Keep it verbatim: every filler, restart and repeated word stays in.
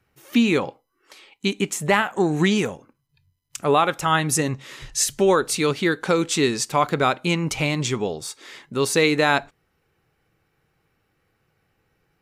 feel. It's that real. A lot of times in sports, you'll hear coaches talk about intangibles. They'll say that